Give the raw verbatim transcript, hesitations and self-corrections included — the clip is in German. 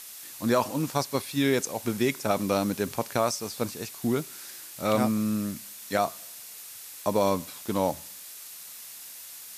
und ja auch unfassbar viel jetzt auch bewegt haben da mit dem Podcast. Das fand ich echt cool. Ähm, ja. ja, aber genau.